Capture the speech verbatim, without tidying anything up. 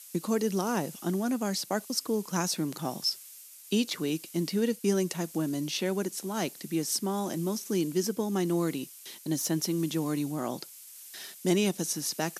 recorded live on one of our Sparkle School classroom calls. Each week, intuitive feeling type women share what it's like to be a small and mostly invisible minority in a sensing majority world. Many of us suspect